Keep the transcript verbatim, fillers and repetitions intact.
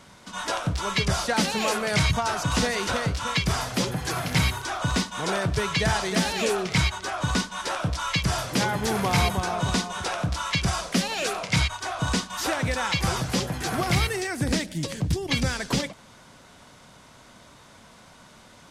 We'll give a shout to my man Paz K. My man Big Daddy, cool. Naruma. Hey, check it out. Well, honey, here's a hickey. Pooh was not a quick.